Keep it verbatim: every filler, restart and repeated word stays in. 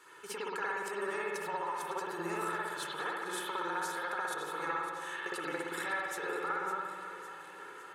Ik heb elkaar niet in de reden te vallen, anders wordt het een heel gek gesprek. Dus voor de luisteraar thuis of voor jou, dat je een beetje begrijpt uh, waarom